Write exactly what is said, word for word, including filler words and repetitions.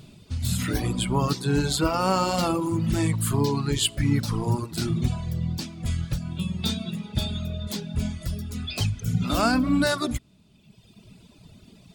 Strange waters are what make foolish people do. I've never